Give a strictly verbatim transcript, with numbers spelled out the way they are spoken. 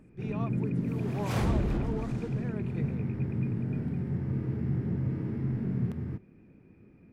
Be off with you or I'll blow up the barricade.